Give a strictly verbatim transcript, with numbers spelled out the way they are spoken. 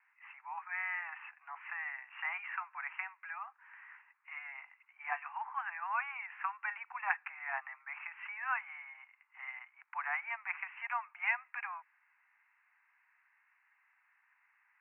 Si vos ves, no sé, Jason, por ejemplo, eh, y a los ojos de hoy son películas que han envejecido y, eh, y por ahí envejecieron bien, pero